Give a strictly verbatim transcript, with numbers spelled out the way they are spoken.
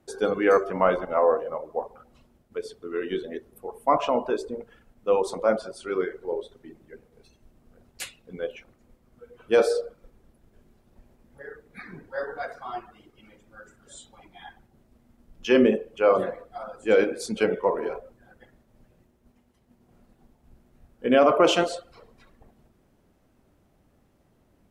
then we are optimizing our you know work. Basically, we're using it for functional testing, though sometimes it's really close to being unit testing in nature. Yes? Where, where would I find the image merge for Swing at? Jamie, Java. Oh, yeah, it's in Jamie Cover, yeah. Okay. Any other questions?